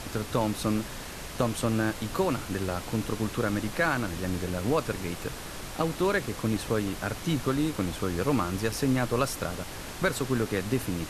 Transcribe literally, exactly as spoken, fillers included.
Thompson, Thompson icona della controcultura americana negli anni della Watergate, autore che con i suoi articoli, con i suoi romanzi ha segnato la strada verso quello che è definito